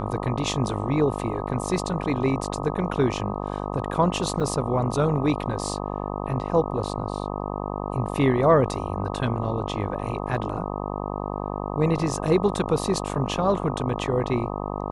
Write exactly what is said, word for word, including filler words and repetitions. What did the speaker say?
of the conditions of real fear consistently leads to the conclusion that consciousness of one's own weakness and helplessness, inferiority in the terminology of A. Adler, when it is able to persist from childhood to maturity,